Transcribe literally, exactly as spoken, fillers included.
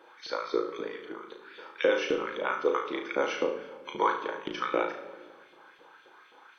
Százszor épült. Első nagy által a két társa, a Batthyány család.